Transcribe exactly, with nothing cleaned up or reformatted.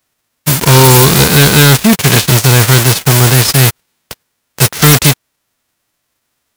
well, there are a few traditions that I've heard this from where they say